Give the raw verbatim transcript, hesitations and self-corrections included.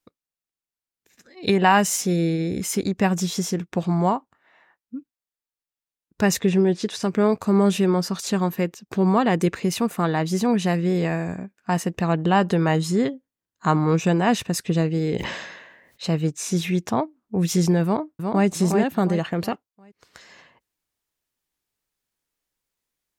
Et là, c'est c'est hyper difficile pour moi. Parce que je me dis tout simplement comment je vais m'en sortir, en fait. Pour moi, la dépression, enfin, la vision que j'avais euh, à cette période-là de ma vie, à mon jeune âge, parce que j'avais j'avais dix-huit ans ou dix-neuf ans. Ouais, dix-neuf, ouais, un délire ouais, comme ça. Ouais.